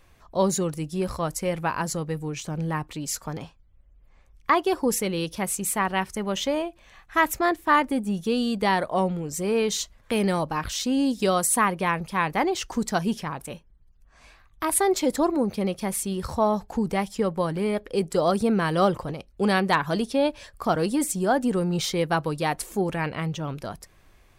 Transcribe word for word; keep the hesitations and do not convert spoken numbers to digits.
آزردگی خاطر و عذاب وجدان لبریز کنه. اگه حوصله کسی سر رفته باشه، حتما فرد دیگه‌ای در آموزش، قناع‌بخشی یا سرگرم کردنش کوتاهی کرده. اصلا چطور ممکنه کسی خواه کودک یا بالغ ادعای ملال کنه؟ اونم در حالی که کارای زیادی رو میشه و باید فوراً انجام داد.